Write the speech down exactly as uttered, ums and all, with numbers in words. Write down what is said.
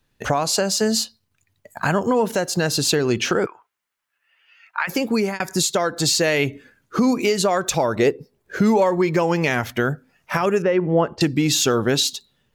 processes, I don't know if that's necessarily true. I think we have to start to say, who is our target? Who are we going after? How do they want to be serviced?